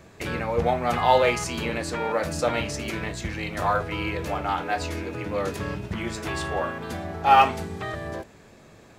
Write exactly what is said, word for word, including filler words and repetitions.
You know, it won't run all A C units, it will run some A C units, usually in your R V and whatnot, and that's usually what people are using these for. Um,